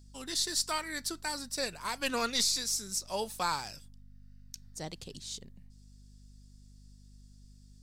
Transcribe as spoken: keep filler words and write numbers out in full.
Oh, this shit started in two thousand ten. I've been on this shit since oh five. Dedication.